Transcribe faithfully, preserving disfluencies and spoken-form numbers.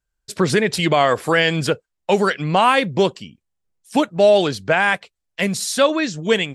It's presented to you by our friends over at MyBookie. Football is back, and so is winning.